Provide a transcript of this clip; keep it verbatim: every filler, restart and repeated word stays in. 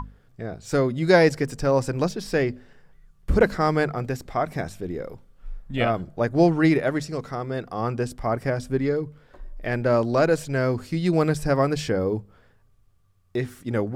Yeah. So you guys get to tell us, and let's just say, put a comment on this podcast video. Yeah. Um, like we'll read every single comment on this podcast video, and uh, let us know who you want us to have on the show. If you know